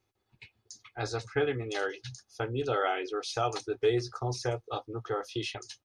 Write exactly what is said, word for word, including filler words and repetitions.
As a preliminary, familiarize yourself with the basic concept of nuclear fission.